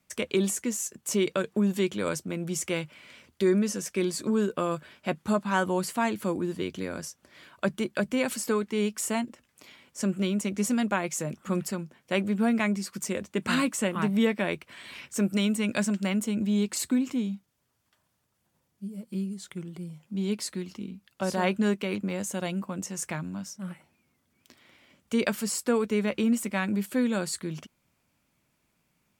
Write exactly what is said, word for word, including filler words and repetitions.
skal elskes til at udvikle os, men vi skal dømmes og skældes ud og have påpeget vores fejl for at udvikle os. Og det, og det at forstå, det er ikke sandt, som den ene ting. Det er simpelthen bare ikke sandt. Punktum. Der er ikke, vi behøver ikke engang diskutere det. Det er bare ikke sandt. Nej. Det virker ikke. Som den ene ting. Og som den anden ting, vi er ikke skyldige. Vi er ikke skyldige. Vi er ikke skyldige. Og så der er ikke noget galt med os, så er der ingen grund til at skamme os. Nej. Det at forstå det hver eneste gang, vi føler os skyldige.